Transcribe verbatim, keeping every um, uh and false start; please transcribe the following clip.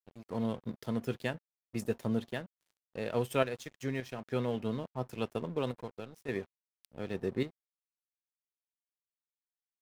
onu tanıtırken, biz de tanırken e, Avustralya Açık Junior şampiyon olduğunu hatırlatalım. Buranın kortlarını seviyor. Öyle de bir